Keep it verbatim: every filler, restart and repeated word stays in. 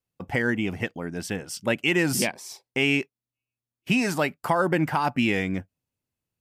a parody of Hitler this is. Like, it is yes. a, he is like carbon copying